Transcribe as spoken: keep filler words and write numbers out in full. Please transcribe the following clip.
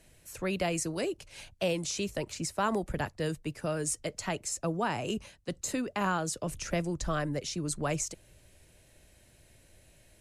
three days a week, and she thinks she's far more productive because it takes away the two hours of travel time that she was wasting.